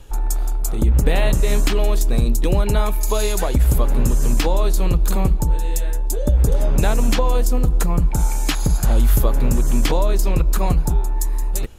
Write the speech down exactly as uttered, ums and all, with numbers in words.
They your bad influence, they ain't doing nothing for you. Why you fucking with them boys on the corner? Now them boys on the corner. How you fucking with them boys on the corner?